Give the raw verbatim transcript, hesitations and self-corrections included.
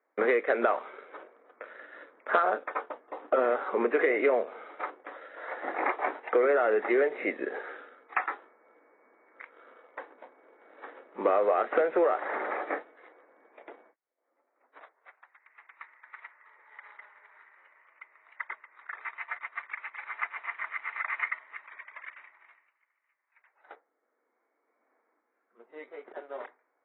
我们可以看到，它呃，我们就可以用 Gorilla 的极润起子，把它把它伸出来。我们这里可以看到。